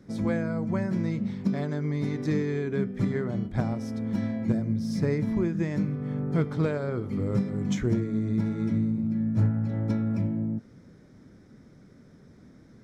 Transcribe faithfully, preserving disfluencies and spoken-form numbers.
Swear when the enemy did appear and passed them safe within her clever tree.